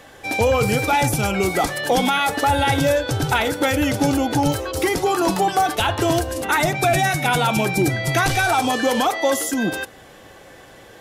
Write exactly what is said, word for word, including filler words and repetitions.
o ní báyìí ló gbà ó máa pẹ́ láyé àìpẹ́rí gúnugún kí gúnugún mọ́ ká dún àìpẹ́rí àkàlàmọ̀gbò kákàlàmọ̀gbò mọ́ kó sùn.